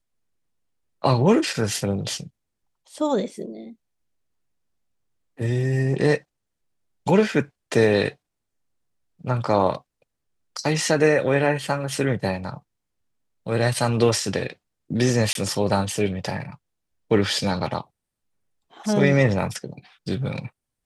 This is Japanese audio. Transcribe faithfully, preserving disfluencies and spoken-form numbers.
あ、ゴルフするんですね。そうですね。えー、え、ゴルフって、なんか、会社でお偉いさんがするみたいな、お偉いさん同士でビジネスの相談するみたいな、ゴルフしながら、そういうイはい。メージなんですけどね、自分。